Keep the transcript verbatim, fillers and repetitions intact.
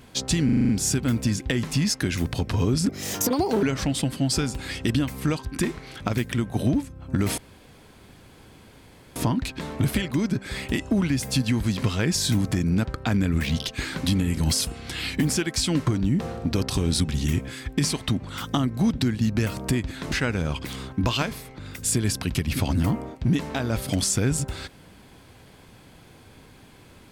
Team soixante-dix quatre-vingt-dix que je vous propose. Ce moment où la chanson française est bien flirtée avec le groove, le funk, le feel good et où les studios vibraient sous des nappes analogiques d'une élégance. Une sélection connue, d'autres oubliées et surtout un goût de liberté, chaleur. Bref, c'est l'esprit californien, mais à la française.